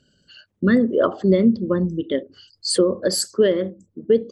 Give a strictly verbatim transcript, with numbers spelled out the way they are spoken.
of length one meter. So a square with